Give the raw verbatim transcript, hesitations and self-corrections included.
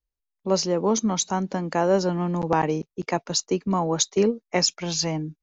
Les llavors no estan tancades en un ovari i cap estigma o estil és present.